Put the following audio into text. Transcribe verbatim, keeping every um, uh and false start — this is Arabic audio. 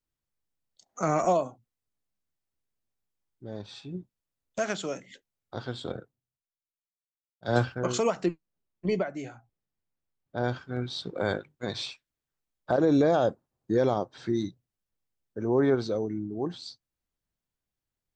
اه, آه. ماشي. اخر سؤال. آخر سؤال. آخر. اخسر واحد ترميه بعديها. آخر سؤال ماشي. هل اللاعب يلعب في الوريورز أو الولفز؟